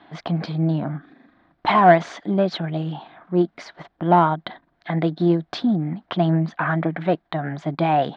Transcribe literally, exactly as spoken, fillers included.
Let's continue. Paris literally reeks with blood, and the guillotine claims a hundred victims a day.